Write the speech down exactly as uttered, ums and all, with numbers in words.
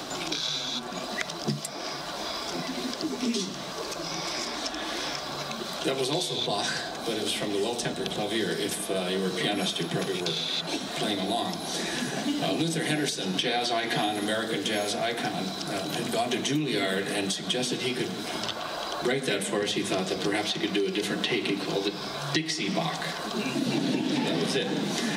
That was also Bach, but it was from the Well-Tempered Clavier. If uh, you were a pianist, you probably were playing along. Uh, Luther Henderson, jazz icon, American jazz icon, uh, had gone to Juilliard and suggested he could write that for us. He thought that perhaps he could do a different take. He called it Dixie Bach. That was it.